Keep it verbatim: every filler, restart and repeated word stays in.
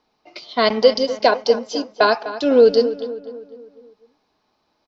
handed his captaincy back to Rodin.